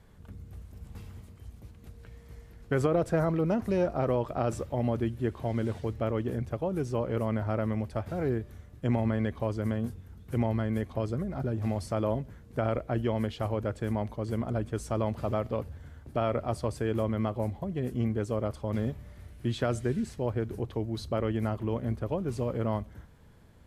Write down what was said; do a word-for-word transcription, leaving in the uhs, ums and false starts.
وزارت حمل و نقل عراق از آمادگی کامل خود برای انتقال زائران حرم مطهر امامین کاظمین امامین کاظمین علیهما السلام در ایام شهادت امام کاظم علیه السلام خبر داد. بر اساس اعلام مقام‌های این وزارتخانه بیش از دویست واحد اتوبوس برای نقل و انتقال زائران